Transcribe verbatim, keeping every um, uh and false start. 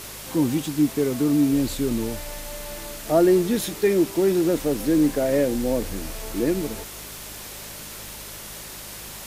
convite do imperador me mencionou. Além disso, tenho coisas a fazer em Caer Morhen, lembra?